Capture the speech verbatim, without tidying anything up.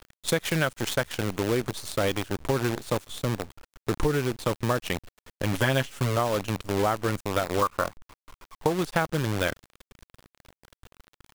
Section after section of the labor societies reported itself assembled, reported itself marching, and vanished from knowledge into the labyrinth of that warcry. What was happening there?